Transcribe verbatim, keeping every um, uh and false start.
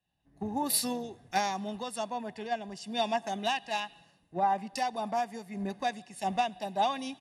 kuhusu uh, mwongozo ambao umetolewa na Mheshimiwa Martha Mlata wa vitabu ambavyo vimekuwa vikisambaa mtandaoni.